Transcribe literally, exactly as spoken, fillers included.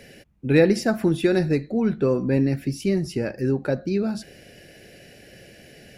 Realiza funciones de culto, beneficencia, educativas.